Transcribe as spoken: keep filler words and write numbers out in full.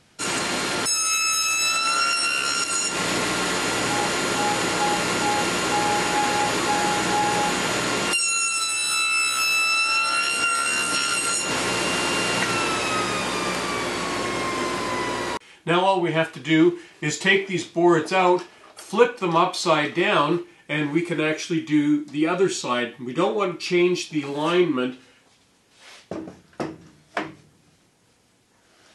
Now all we have to do is take these boards out, flip them upside down, and we can actually do the other side. We don't want to change the alignment.